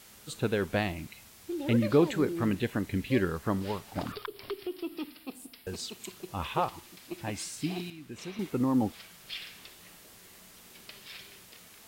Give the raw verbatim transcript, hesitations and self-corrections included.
to their bank, and you go to it from a different computer, from work one. Says, aha, I see this isn't the normal